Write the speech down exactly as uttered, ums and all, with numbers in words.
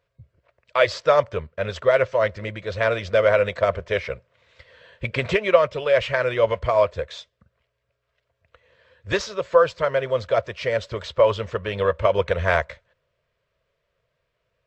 I stomped him, and it's gratifying to me because Hannity's never had any competition. He continued on to lash Hannity over politics. This is the first time anyone's got the chance to expose him for being a Republican hack.